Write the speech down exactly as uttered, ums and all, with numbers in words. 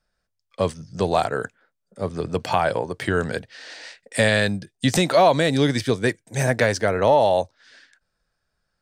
of the ladder, of the, the pile, the pyramid. And you think, oh man, you look at these people, they, man, that guy's got it all.